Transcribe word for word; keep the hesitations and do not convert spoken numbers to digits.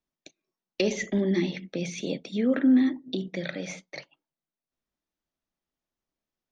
Es una especie diurna y terrestre.